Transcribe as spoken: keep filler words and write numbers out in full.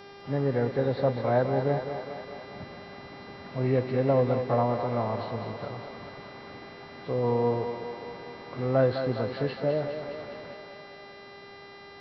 इतने भी लड़के तो सब गायब हो गए और ये अकेला उधर पड़ा हुआ था नवासों की तरफ। तो अल्लाह इसकी बख्शिश करे।